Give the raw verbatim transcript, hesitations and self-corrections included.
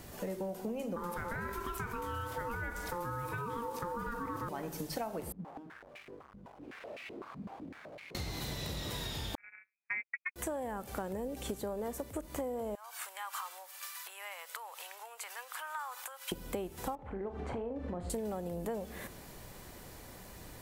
그리고 공인도 많이 진출하고 있어요. 소프트웨어학과는 기존의 소프트웨어 분야 과목 이외에도 인공지능, 클라우드, 빅데이터, 블록체인, 머신러닝 등